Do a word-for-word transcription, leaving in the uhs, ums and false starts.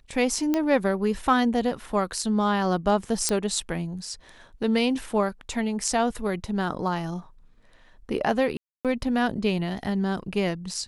Tracing the river, we find that it forks a mile above the Soda Springs, the main fork turning southward to Mount Lyell, the other eastward to Mount Dana and Mount Gibbs.